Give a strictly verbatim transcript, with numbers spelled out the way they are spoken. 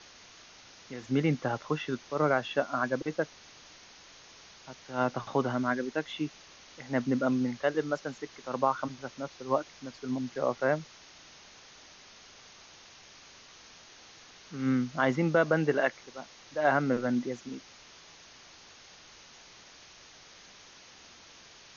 يا زميلي انت هتخش تتفرج على الشقة، عجبتك هت- هتاخدها، ما عجبتكش احنا بنبقى بنكلم مثلا سكة أربعة خمسة في نفس الوقت في نفس المنطقة، فاهم؟ امم عايزين بقى بند الأكل بقى، ده أهم بند يا زميلي.